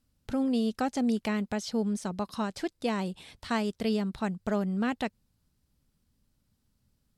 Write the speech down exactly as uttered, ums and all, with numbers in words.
พรุ่งนี้ก็จะมีการประชุมสบคชุดใหญ่ไทยเตรียมผ่อนปรนมาตร